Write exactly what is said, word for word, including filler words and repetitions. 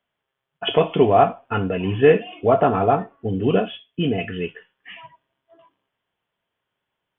Es pot trobar en Belize, Guatemala, Hondures i Mèxic.